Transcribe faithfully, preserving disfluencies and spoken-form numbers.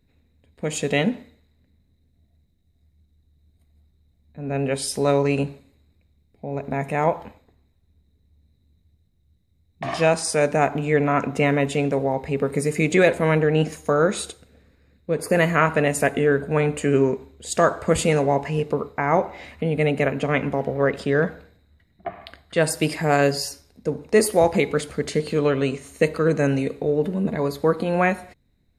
push it in. And then just slowly pull it back out. Just so that you're not damaging the wallpaper. Because if you do it from underneath first, what's going to happen is that you're going to start pushing the wallpaper out and you're going to get a giant bubble right here. Just because the, this wallpaper is particularly thicker than the old one that I was working with.